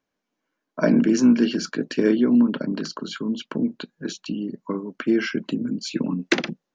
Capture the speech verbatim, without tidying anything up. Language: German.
Ein wesentliches Kriterium und ein Diskussionspunkt ist die europäische Dimension.